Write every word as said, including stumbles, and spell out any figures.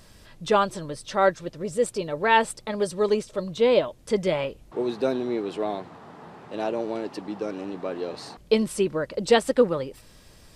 Johnson was charged with resisting arrest and was released from jail today. What was done to me was wrong, and I don't want it to be done to anybody else. In Seabrook, Jessica Willies.